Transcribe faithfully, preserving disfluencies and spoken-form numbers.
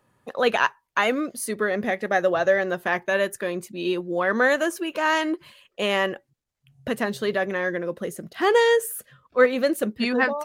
like I, I'm super impacted by the weather and the fact that it's going to be warmer this weekend, and potentially Doug and I are going to go play some tennis or even some pickleball. You have